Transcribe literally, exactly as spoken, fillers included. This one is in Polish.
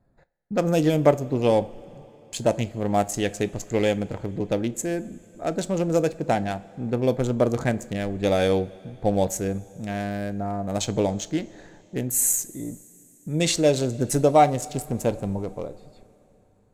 Tam znajdziemy bardzo dużo przydatnych informacji, jak sobie poskrolujemy trochę w dół tablicy, ale też możemy zadać pytania. Deweloperzy bardzo chętnie udzielają pomocy na, na nasze bolączki, więc myślę, że zdecydowanie z czystym sercem mogę polecić.